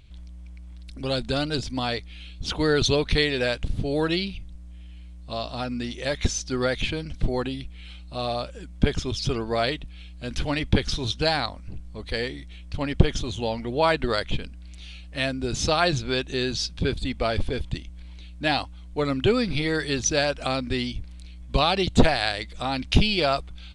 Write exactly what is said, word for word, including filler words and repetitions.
what I've done is my square is located at forty uh, on the X direction, forty uh, pixels to the right, and twenty pixels down. Okay, twenty pixels along the Y direction, and the size of it is fifty by fifty. Now, what I'm doing here is that on the body tag on key up,